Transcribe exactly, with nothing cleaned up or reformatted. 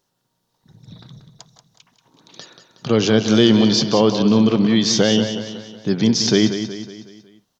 Projeto de Lei Municipal de número mil e cem, de vinte e seis